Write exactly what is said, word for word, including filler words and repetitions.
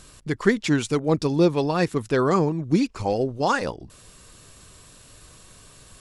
The creatures that want to live a life of their own we call wild.